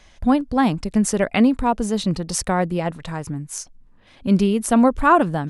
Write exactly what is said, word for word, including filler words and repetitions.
point blank to consider any proposition to discard the advertisements. Indeed, some were proud of them